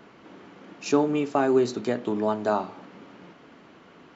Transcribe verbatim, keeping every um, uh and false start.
Show Me five ways to get to Luanda